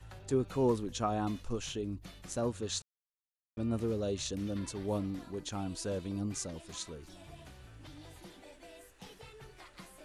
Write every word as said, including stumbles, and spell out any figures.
to a cause which I am pushing selfishly, another relation than to one which I am serving unselfishly.